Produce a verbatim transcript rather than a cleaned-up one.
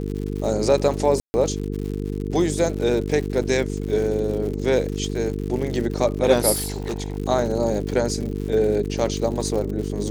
Yani zaten fazlalar. Bu yüzden e, Pekka, Dev e, ve işte bunun gibi kartlara Prens. karşı çok etkin. Aynen aynen. Prens'in e, charge'lanması var biliyorsunuz.